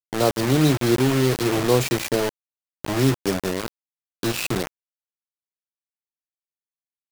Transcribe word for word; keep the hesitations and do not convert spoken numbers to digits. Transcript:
Nad nimi wiruje i unosi się nigdy i śnieg.